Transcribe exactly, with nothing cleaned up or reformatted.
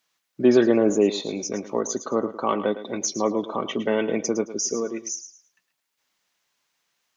These organizations enforce a code of conduct and smuggled contraband into the facilities.